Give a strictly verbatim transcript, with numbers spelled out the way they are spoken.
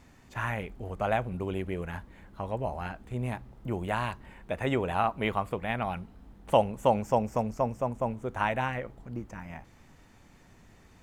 ใช่โอ้ตอนแรกผมดูรีวิวนะเขาก็บอกว่าที่เนี่ยอยู่ยากแต่ถ้าอยู่แล้วมีความสุขแน่นอนส่งส่งส่งส่งส่งส่งส่งสุดท้ายได้โคตรดีใจอ่ะ